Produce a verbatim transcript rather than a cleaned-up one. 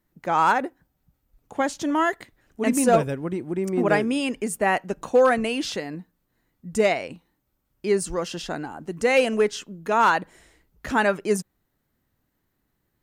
God? Question mark. What do and you mean so, by that? What do you, what do you mean? What that? I mean is that the coronation day is Rosh Hashanah, the day in which God kind of is